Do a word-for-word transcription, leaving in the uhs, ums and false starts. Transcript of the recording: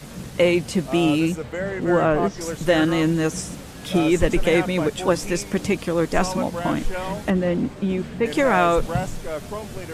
A to B uh, very, very was then in this key uh, that he gave me, which was this particular decimal point. And then you figure out